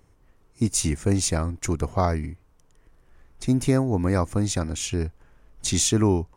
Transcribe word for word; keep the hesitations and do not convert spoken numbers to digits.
一起分享主的话语。今天我们要分享的是启示录